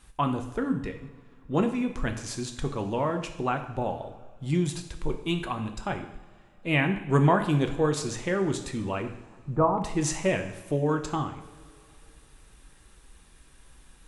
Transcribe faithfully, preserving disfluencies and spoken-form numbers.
On the third day, one of the apprentices took a large black ball, used to put ink on the type, and, remarking that Horace's hair was too light, daubed his head four times.